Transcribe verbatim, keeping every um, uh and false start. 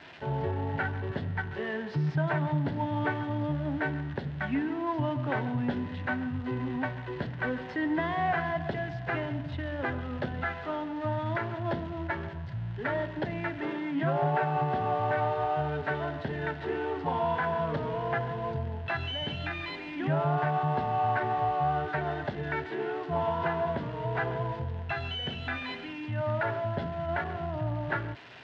There's someone you are going to, but tonight I just can't tell right from wrong. Let me be yours until tomorrow. Let me be yours until tomorrow. Let me be yours.